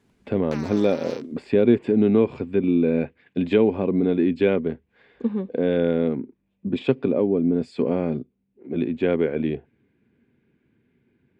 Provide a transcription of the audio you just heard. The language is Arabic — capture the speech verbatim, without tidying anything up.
تمام. هلأ بس يا ريت إنه ناخذ ال- الجوهر من الإجابة. مهم. آه، بالشق الأول من السؤال الإجابة عليه